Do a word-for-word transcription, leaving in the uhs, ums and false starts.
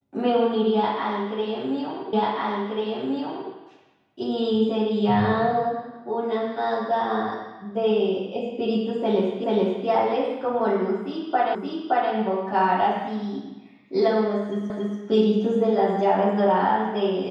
Me uniría al gremio, ya al gremio y sería una maga de espíritus celesti- celestiales como Lucy para, sí, para invocar así los espíritus de las llaves doradas